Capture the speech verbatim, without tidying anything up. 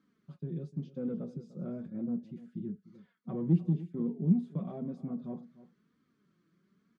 auf der ersten Stelle, das ist äh, relativ viel. Aber wichtig für uns vor allem ist mal drauf